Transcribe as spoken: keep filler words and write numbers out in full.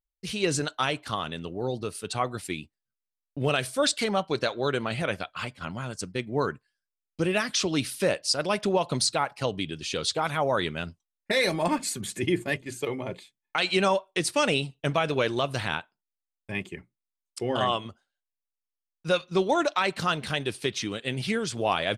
he is an icon in the world of photography. When I first came up with that word in my head, I thought, icon, wow, that's a big word. But it actually fits. I'd like to welcome Scott Kelby to the show. Scott, how are you, man? Hey, I'm awesome, Steve. Thank you so much. I, you know, it's funny. And by the way, love the hat. Thank you. Boring. Um, the, the word icon kind of fits you. And here's why. I've